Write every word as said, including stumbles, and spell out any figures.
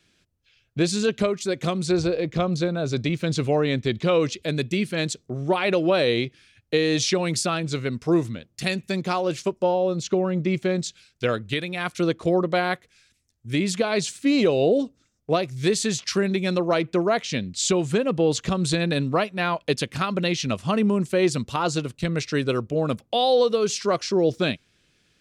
This is a coach that comes as a, it comes in as a defensive-oriented coach, and the defense right away is showing signs of improvement. tenth in college football in scoring defense. They're getting after the quarterback. These guys feel like this is trending in the right direction. So Venables comes in, and right now it's a combination of honeymoon phase and positive chemistry that are born of all of those structural things.